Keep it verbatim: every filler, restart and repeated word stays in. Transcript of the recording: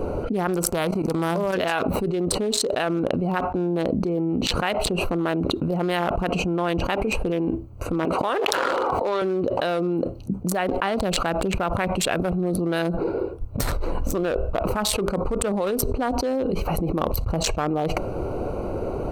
Wir haben das Gleiche gemacht. Und äh, für den Tisch, ähm, wir hatten den Schreibtisch von meinem, wir haben ja praktisch einen neuen Schreibtisch für den, für meinen Freund. Und ähm, sein alter Schreibtisch war praktisch einfach nur so eine, so eine fast schon kaputte Holzplatte. Ich weiß nicht mal, ob es Pressspan war. Ich